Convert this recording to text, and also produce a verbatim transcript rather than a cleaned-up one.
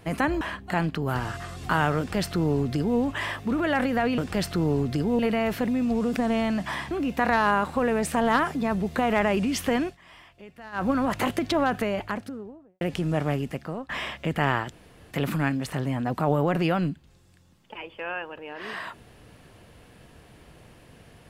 Netan kantua aurkeztu digu, buru belarri dabil aurkeztu digu. Ere Fermin Muguruzaren gitarra jole bezala, ja bukaerara iristen, eta, bueno, bat artetxo bat hartu dugu, berekin berba egiteko, eta telefonoaren bestaldean daukagu, eguerdion. Kaixo, eguerdion.